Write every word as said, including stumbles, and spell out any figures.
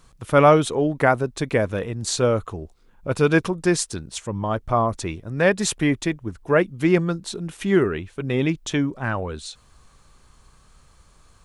The fellows all gathered together in circle, at a little distance from my party, and there disputed with great vehemence and fury for nearly two hours.